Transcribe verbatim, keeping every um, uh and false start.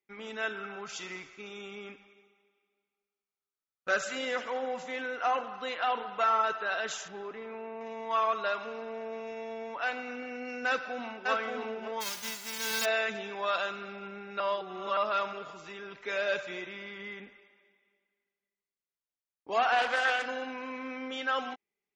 من المشركين فسيحوا في الأرض أربعة أشهر واعلموا أنكم غير معجز الله وأن الله مخزي الكافرين وأذان من الله